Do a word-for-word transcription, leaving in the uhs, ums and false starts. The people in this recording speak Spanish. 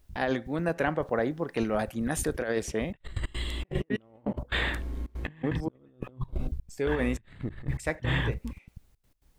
alguna trampa por ahí porque lo atinaste otra vez, ¿eh? No. Muy bueno. Estuvo buenísimo. Exactamente.